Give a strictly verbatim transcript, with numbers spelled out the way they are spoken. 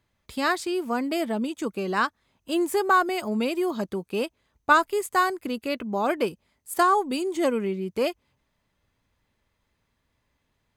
અઠ્યાસી one day રમી ચૂકેલા ઇન્ઝમામે ઉમેર્યું હતું કે, પાકિસ્તાન ક્રિકેટ બોર્ડે સાવ બિનજરૂરી રીતે